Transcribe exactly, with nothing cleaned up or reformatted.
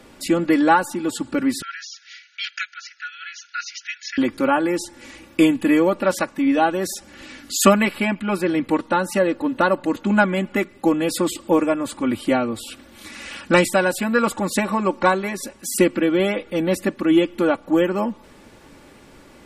de las y los supervisores y capacitadores asistentes electorales, entre otras actividades, son ejemplos de la importancia de contar oportunamente con esos órganos colegiados. La instalación de los consejos locales se prevé en este proyecto de acuerdo